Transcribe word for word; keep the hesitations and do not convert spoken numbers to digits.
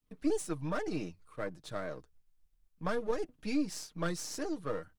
"A piece of money!" cried the child. "My white piece, my silver!"